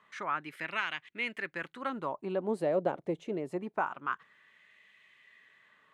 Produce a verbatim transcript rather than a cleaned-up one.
Shoah di Ferrara, mentre per Turandot il Museo d'arte cinese di Parma.